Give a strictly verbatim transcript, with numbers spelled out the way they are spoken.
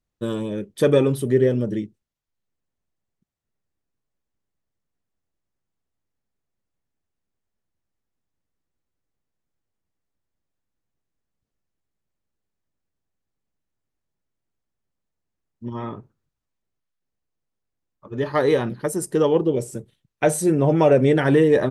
آه، تشابي الونسو جه ريال مدريد. ما دي حقيقة، أنا حاسس كده برضه، بس حاسس إن هم راميين عليه